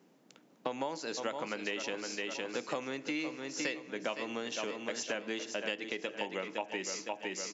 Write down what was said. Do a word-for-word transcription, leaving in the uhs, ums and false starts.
Amongst its recommendations, recommendations, the committee said the government should establish a dedicated program office. office.